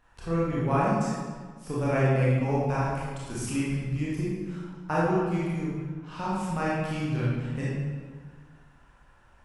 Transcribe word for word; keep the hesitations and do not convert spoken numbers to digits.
Turn me white so that I may go back to the Sleeping Beauty. I will give you half my kingdom and